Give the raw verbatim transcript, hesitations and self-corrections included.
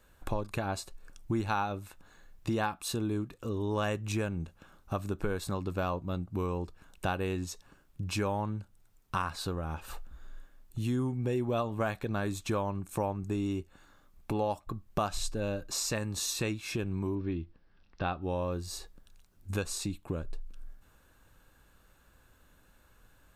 podcast, we have the absolute legend of the personal development world, that is John Assaraf. You may well recognize John from the blockbuster sensation movie that was The Secret.